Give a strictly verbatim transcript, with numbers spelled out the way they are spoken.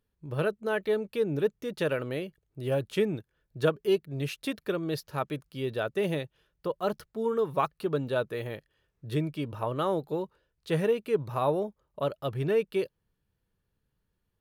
भरतनाट्यम के नृत्य चरण में, यह चिन्ह जब एक निश्चित क्रम में स्थापित किए जाते हैं तो अर्थपूर्ण वाक्य बन जाते हैं, जिनकी भावनाओं को चेहरे के भावों और अभिनय के